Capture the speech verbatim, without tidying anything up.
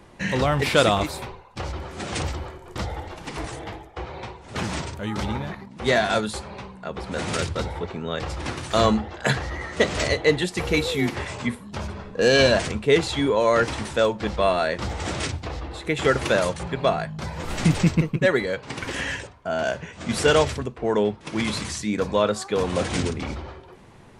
Alarm shut off. Are you reading that? Yeah, I was I was mesmerized by the flicking lights. Um, and just in case you you uh, in case you are to fail goodbye. Just in case you are to fail goodbye. There we go. Uh, you set off for the portal. Will you succeed? A lot of skill and luck you will need.